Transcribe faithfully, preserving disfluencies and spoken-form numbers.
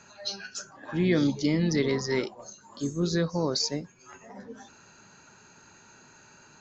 kuri iyo migenzereze ibuze hose